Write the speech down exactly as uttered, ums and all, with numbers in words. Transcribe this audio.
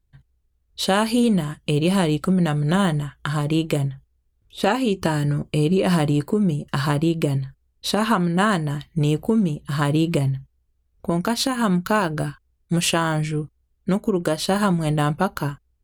shaaha ina eri ahari ikumi na munaana ahari igana, shaaha itaano eri ahari ikumi ahari igana, shaaha munaana ni ikumi ahari igana. Konka shaaha mukaaga, mushanju n'okuruga shaaha mwenda mpaka